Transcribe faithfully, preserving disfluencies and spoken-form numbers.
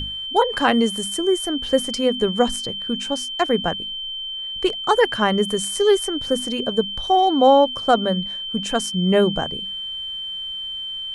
One kind is the silly simplicity of the rustic who trusts everybody. The other kind is the silly simplicity of the Pall Mall clubman who trusts nobody.